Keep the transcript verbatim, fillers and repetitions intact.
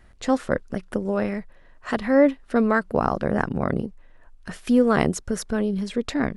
Chelford, like the lawyer, had heard from Mark Wilder that morning, a few lines postponing his return.